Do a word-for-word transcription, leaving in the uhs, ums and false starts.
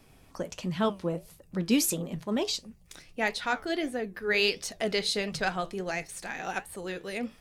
Chocolate can help with reducing inflammation. Yeah, chocolate is a great addition to a healthy lifestyle. Absolutely.